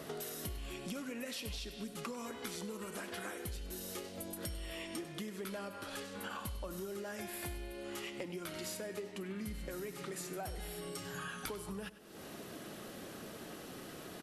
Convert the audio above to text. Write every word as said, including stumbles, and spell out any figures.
Your relationship with God is not all that right. You've given up on your life and you have decided to live a reckless life because now